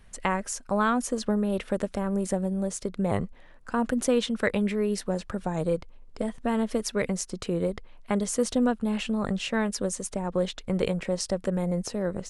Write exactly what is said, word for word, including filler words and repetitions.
Acts, allowances were made for the families of enlisted men, compensation for injuries was provided, death benefits were instituted, and a system of national insurance was established in the interest of the men in service.